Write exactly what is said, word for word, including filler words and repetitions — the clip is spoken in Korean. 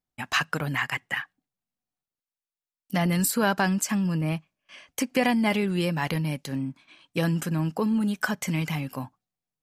밖으로 나갔다. 나는 수화방 창문에 특별한 날을 위해 마련해둔 연분홍 꽃무늬 커튼을 달고